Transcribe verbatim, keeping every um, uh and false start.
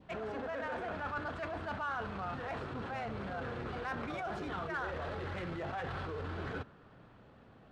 Che bella la sera quando c'è questa palma, è stupenda, la biocittà. È in viaggio.